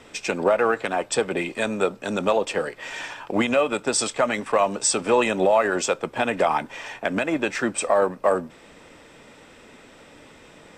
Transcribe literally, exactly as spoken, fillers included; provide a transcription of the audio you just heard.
rhetoric and activity in the in the military. We know that this is coming from civilian lawyers at the Pentagon, and many of the troops are are